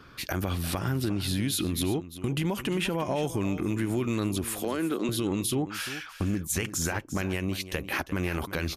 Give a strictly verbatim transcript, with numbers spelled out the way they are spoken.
einfach wahnsinnig süß und so. Und die mochte mich aber auch und, und wir wurden dann so Freunde und so und so. Und mit sechs sagt man ja nicht, da hat man ja noch gar nicht